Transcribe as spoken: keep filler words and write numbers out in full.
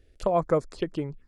talk of kicking